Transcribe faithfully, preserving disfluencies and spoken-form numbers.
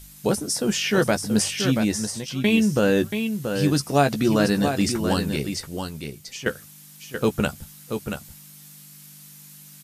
Wasn't so sure Wasn't about the so mischievous nickname, but, but he was glad to be let in at least one gate. At least one gate. Sure, sure. Open up, open up.